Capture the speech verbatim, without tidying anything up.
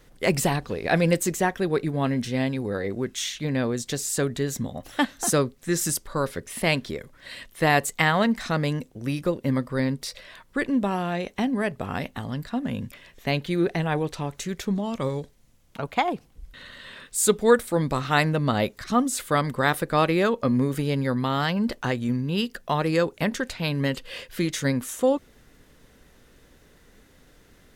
Exactly. I mean, it's exactly what you want in January, which, you know, is just so dismal. So this is perfect. Thank you. That's Alan Cumming, Legal Immigrant, written by and read by Alan Cumming. Thank you, and I will talk to you tomorrow. Okay. Support from Behind the Mic comes from Graphic Audio, A Movie in Your Mind, a unique audio entertainment featuring full